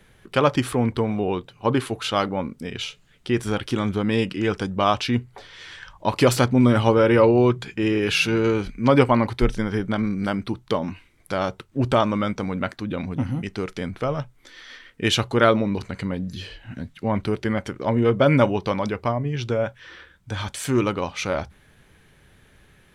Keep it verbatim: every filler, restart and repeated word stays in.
Keleti fronton volt, hadifogságban, és kétezer-kilencben még élt egy bácsi, aki azt lehet mondani, hogy haverja volt, és ö, nagyapának a történetét nem, nem tudtam. Tehát utána mentem, hogy megtudjam, hogy uh-huh. mi történt vele, és akkor elmondott nekem egy, egy olyan történetet, amivel benne volt a nagyapám is, de, de hát főleg a saját